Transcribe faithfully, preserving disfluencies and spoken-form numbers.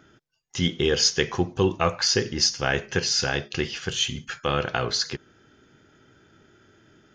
Die erste Kuppelachse ist weiter seitlich verschiebbar ausgeführt.